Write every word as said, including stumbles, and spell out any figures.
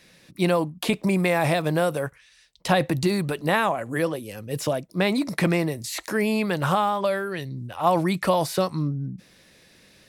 you know, kick me, may I have another type of dude. But now I really am. It's like, man, you can come in and scream and holler and I'll recall something